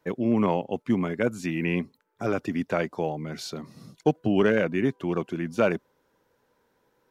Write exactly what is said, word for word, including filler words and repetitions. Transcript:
uno o più magazzini all'attività e-commerce, oppure addirittura utilizzare